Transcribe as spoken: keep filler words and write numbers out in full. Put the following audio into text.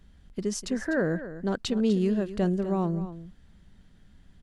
It is to her, not to me, you have done the wrong.